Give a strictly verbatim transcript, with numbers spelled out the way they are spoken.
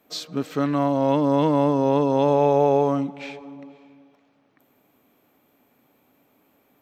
به فناک